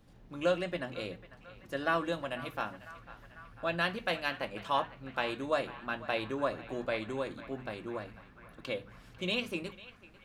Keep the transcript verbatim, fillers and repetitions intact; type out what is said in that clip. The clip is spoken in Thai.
มึงเลิกเล่นเป็นนางเอกจะเล่าเรื่องวันนั้นให้ฟังวันนั้นที่ไปงานแต่งไอ้ท็อปมึงไปด้วยมันไปด้วยกูไปด้วยอีปุ้มไปด้วยโอเคทีนี้สิ่งที่